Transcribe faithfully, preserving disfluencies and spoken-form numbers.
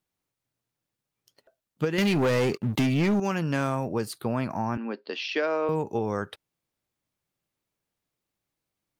But anyway, do you want to know what's going on with the show or